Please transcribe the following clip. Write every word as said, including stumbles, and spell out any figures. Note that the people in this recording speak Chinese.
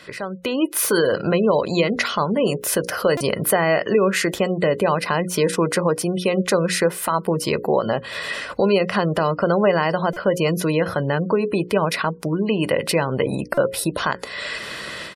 史上第一次没有延长的一次特检，在六十天的调查结束之后，今天正式发布结果呢。我们也看到，可能未来的话，特检组也很难规避调查不力的这样的一个批判。